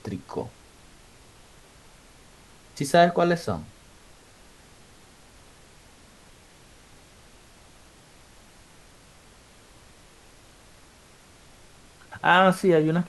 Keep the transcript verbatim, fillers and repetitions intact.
Tricot. ¿Sí sabes cuáles son? Ah, sí, hay unas